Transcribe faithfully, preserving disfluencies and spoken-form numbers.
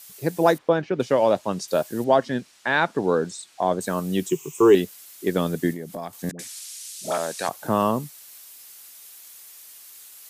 hit the like button, share the show, all that fun stuff. If you're watching it afterwards, obviously on YouTube for free, either on the beauty of boxing dot com